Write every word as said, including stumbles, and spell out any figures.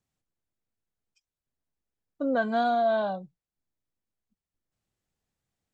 不能啊。